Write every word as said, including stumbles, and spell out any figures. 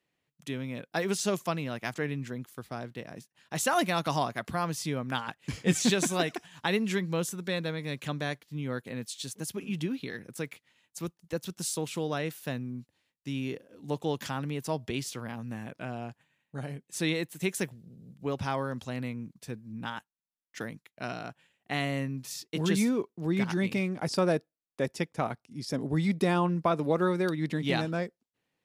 doing it. I, it was so funny. Like after I didn't drink for five days, I, I sound like an alcoholic. I promise you I'm not. It's just like, I didn't drink most of the pandemic and I come back to New York and it's just, that's what you do here. It's like, it's what, that's what the social life and the local economy, it's all based around that. Uh, right. So yeah, it, it takes like willpower and planning to not drink. Uh, and it were just you, were you drinking? Me. I saw that, that TikTok you sent. Were you down by the water over there? Were you drinking yeah. that night?